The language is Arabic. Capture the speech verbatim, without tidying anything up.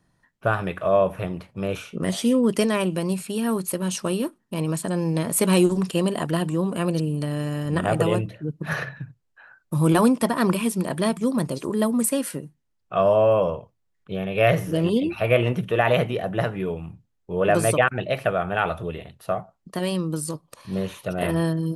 فاهمك، اه فهمتك، ماشي. ماشي، وتنقع البانيه فيها وتسيبها شويه، يعني مثلا سيبها يوم كامل، قبلها بيوم اعمل النقع ناكل دوت. امتى؟ ما هو لو انت بقى مجهز من قبلها بيوم، ما انت بتقول لو مسافر. اه، يعني جاهز ال- جميل. الحاجة اللي انت بتقولي عليها دي قبلها بيوم، ولما اجي بالظبط. اعمل اكله بعملها على طول، يعني صح؟ تمام بالظبط. ماشي تمام.